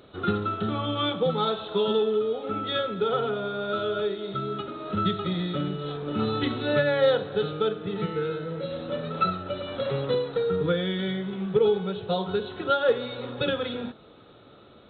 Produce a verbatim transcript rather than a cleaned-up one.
Eu vou à escola onde andei e fiz diversas partidas. Lembro umas faltas que dei para brincar.